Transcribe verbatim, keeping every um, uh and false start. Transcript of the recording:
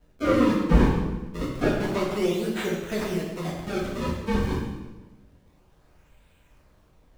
Obey the president.